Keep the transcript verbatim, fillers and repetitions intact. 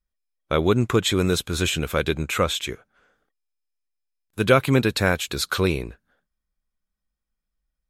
I wouldn't put you in this position if I didn't trust you. The document attached is clean.